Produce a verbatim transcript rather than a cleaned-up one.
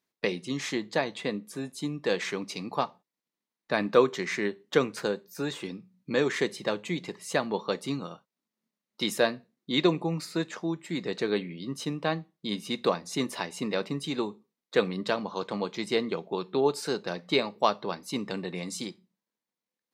北京市债券资金的使用情况，但都只是政策咨询，没有涉及到具体的项目和金额。第三，移动公司出具的这个语音清单以及短信、彩信聊天记录，证明张某和童某之间有过多次的电话、短信等的联系。